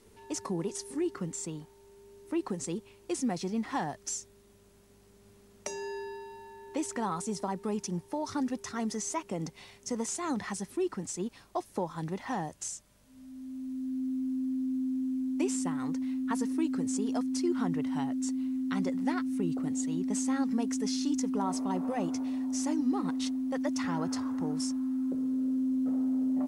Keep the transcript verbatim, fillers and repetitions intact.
is called its frequency. Frequency is measured in hertz. This glass is vibrating four hundred times a second, so the sound has a frequency of four hundred hertz. This sound has a frequency of two hundred hertz, and at that frequency the sound makes the sheet of glass vibrate so much that the tower topples.